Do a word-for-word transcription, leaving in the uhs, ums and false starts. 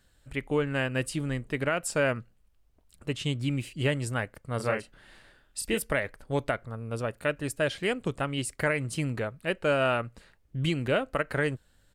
прикольная нативная интеграция, точнее, димиф... я не знаю, как это назвать. Спецпроект, вот так надо назвать. Когда ты листаешь ленту, там есть карантинга. Это бинго про карантин.